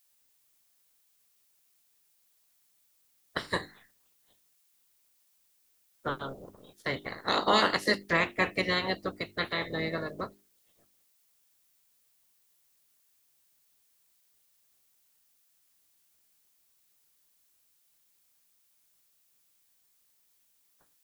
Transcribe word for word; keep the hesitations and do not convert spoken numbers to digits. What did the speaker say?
हाँ, सही है। और ऐसे ट्रैक करके जाएंगे तो कितना टाइम लगेगा लगभग?